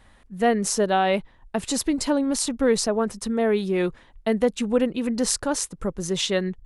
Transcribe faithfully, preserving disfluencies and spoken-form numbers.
Then, said I, I've just been telling Mister Bruce I wanted to marry you, and that you wouldn't even discuss the proposition.